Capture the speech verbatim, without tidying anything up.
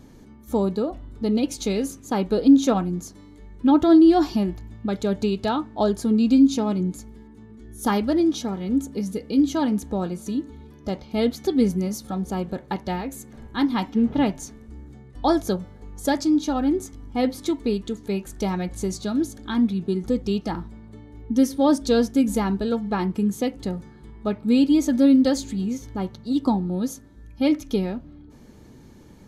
Further, the next is cyber insurance. Not only your health, but your data also need insurance. Cyber insurance is the insurance policy that helps the business from cyber attacks and hacking threats. Also, such insurance helps to pay to fix damaged systems and rebuild the data. This was just the example of banking sector, but various other industries like e-commerce, healthcare,